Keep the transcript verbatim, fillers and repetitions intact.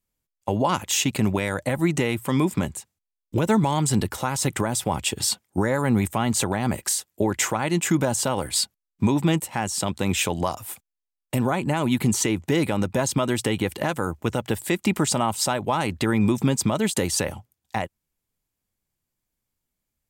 A watch she can wear every day for movement. Whether mom's into classic dress watches, rare and refined ceramics, or tried and true bestsellers, Movement has something she'll love. And right now you can save big on the best Mother's Day gift ever with up to fifty percent off site-wide during Movement's Mother's Day sale at